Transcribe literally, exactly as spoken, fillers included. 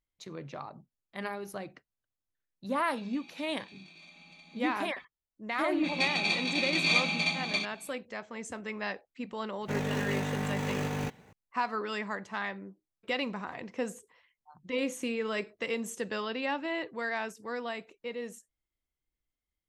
to a job. And I was like, yeah, you can. Yeah. You can. Now you can. In today's world, you can. And that's like definitely something that people in older generations, I think, have a really hard time getting behind, because they see like the instability of it. Whereas we're like, it is